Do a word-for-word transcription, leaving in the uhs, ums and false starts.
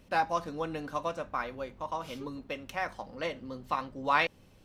แต่พอถึงวันหนึ่งเขาก็จะไปเว้ยเพราะเขาเห็นมึงเป็นแค่ของเล่นมึงฟังกูไว้